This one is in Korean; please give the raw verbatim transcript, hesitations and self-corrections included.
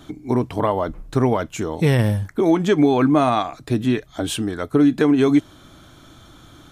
돌아와 들어왔죠. 예. 그 언제 뭐 얼마 되지 않습니다. 그렇기 때문에 여기